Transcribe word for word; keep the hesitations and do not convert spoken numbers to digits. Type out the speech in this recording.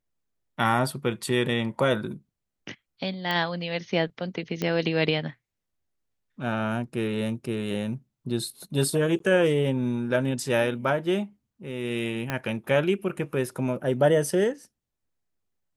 Ah, súper chévere. ¿En cuál? en la Universidad Pontificia Bolivariana. Ah, qué bien, qué bien. Yo, est- yo estoy ahorita en la Universidad del Valle, eh, acá en Cali, porque pues como hay varias sedes,